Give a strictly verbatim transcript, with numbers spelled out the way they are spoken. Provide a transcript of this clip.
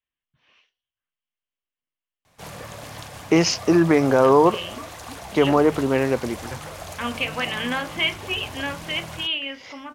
Es el Vengador que muere primero en la película. Aunque bueno, no sé si, no sé si es como